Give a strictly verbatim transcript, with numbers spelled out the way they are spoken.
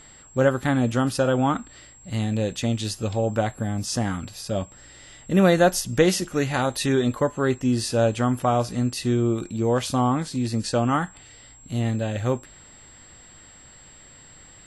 whatever kind of drum set I want, and it changes the whole background sound. So anyway, that's basically how to incorporate these uh, drum files into your songs using Sonar, and I hope